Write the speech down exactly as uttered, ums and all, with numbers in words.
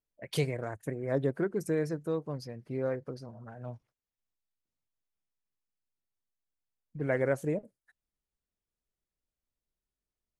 Qué guerra fría. Yo creo que usted debe ser todo consentido ahí por su mamá, ¿no? De la Guerra Fría.